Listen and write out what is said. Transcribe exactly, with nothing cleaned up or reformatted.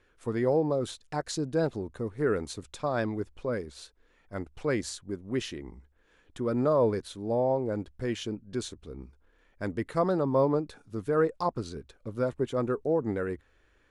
for the almost accidental coherence of time with place, and place with wishing, to annul its long and patient discipline, and become in a moment the very opposite of that which under ordinary